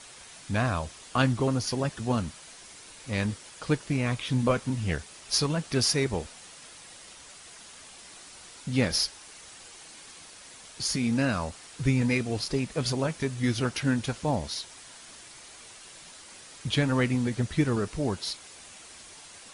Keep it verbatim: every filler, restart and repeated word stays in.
Now, I'm gonna select one. And, click the action button here, select disable. Yes. See now, the enable state of selected user turned to false. Generating the computer reports.